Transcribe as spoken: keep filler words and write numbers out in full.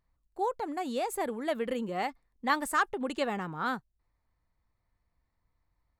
கூட்டம்னா ஏன் சார் உள்ள விடுறீங்க? நாங்க சாப்பிட்டு முடிக்க வேணாமா?